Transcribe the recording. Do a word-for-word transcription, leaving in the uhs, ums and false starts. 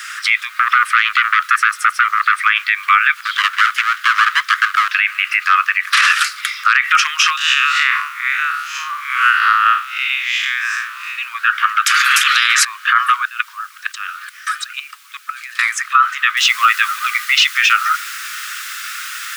যেহেতু total flying time বাড়তেছে আস্তে আস্তে টোটাল ফ্লাইং টাইম বাড়লে গতিমুক্ত বাড়বে তখন কবুতর এমনিতে তাড়াতাড়ি ঢুকে যাবে। আরেকটা সমস্যা হচ্ছে ঠান্ডা ঠান্ডা ওয়েদারে ঘরে ঢুকতে চায় না। এই কবুতরগুলোকে দেখা গেছে ক্লান্তিটা বেশি করাইতে হবে, বেশি প্রেশার